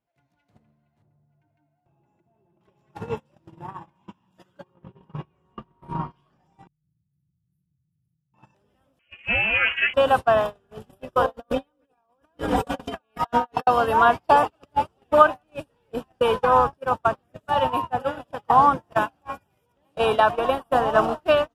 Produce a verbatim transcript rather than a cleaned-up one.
Para el veinticinco de noviembre acabo de marchar porque este, yo quiero participar en esta lucha contra eh, la violencia de la mujer.